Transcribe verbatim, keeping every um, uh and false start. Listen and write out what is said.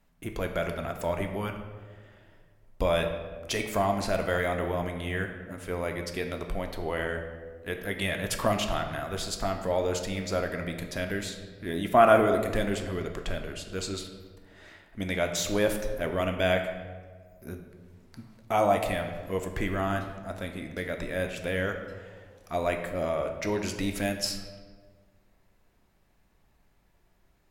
he played better than I thought he would. But Jake Fromm has had a very underwhelming year. I feel like it's getting to the point to where, it, again, it's crunch time now. This is time for all those teams that are going to be contenders. You find out who are the contenders and who are the pretenders. This is, I mean, they got Swift at running back. I like him over P. Ryan. I think he, they got the edge there. I like uh, Georgia's defense.